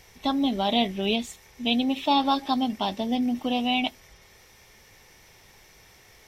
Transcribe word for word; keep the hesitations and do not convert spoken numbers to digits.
ތަންމެ ވަރަށް ރުޔަސް ވެނިމިފައިވާ ކަމެއް ބަދަލެއް ނުކުރެވޭނެ